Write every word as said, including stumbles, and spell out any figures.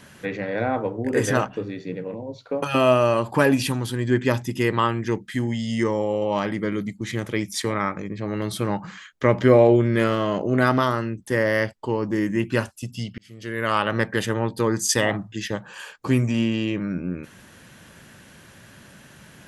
Becerava pure, Esa certo, sì, sì, li conosco. Uhm, quelli diciamo sono i due piatti che mangio più io a livello di cucina tradizionale, diciamo non sono proprio un un amante, ecco, de dei piatti tipici in generale. A me piace molto il Ah. semplice, quindi, mhmm